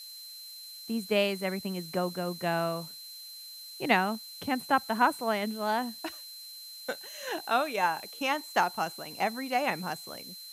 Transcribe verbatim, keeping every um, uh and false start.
These days, everything is go, go, go. You know, can't stop the hustle, Angela. Oh, yeah. Can't stop hustling. Every day I'm hustling.